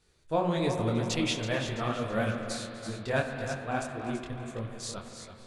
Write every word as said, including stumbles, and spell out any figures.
Following is the lamentation of Antigone over Oedipus, whose death has at last relieved him from his suffering.